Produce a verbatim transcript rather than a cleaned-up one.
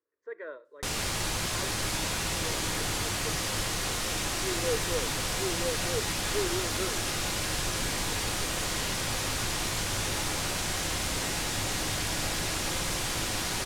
It's like a like.